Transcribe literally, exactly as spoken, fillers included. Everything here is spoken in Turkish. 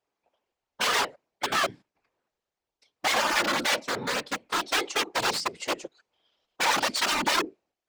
Ben arabadayken, marketteyken çok bilinçli bir çocuk. Ben geçen gün